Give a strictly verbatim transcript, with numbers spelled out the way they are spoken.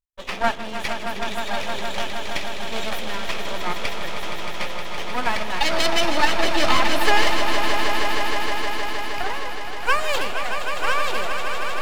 What music is that? They just now people about it. We're not in that. And then they went with the officer?